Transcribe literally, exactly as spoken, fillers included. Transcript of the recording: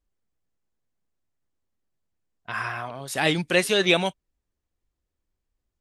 Ah, o sea, hay un precio, digamos,